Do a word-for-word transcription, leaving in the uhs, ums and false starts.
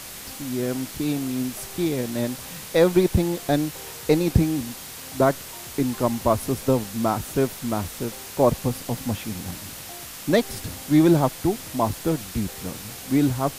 C M, K means K N N, everything and anything that encompasses the massive, massive corpus of machine learning. Next, we will have to master deep learning. We will have